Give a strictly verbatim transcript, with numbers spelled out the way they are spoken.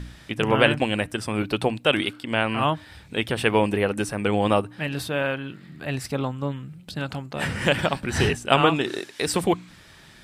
Det var Nej. väldigt många nätter som var ute och tomtar gick, men ja. det kanske var under hela december månad. Eller så älskar London sina tomtar. Ja, precis. Ja, ja. Men så fort